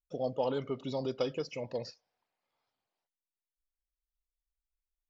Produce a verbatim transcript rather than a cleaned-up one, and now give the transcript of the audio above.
pour en parler un peu plus en détail. Qu'est-ce que tu en penses?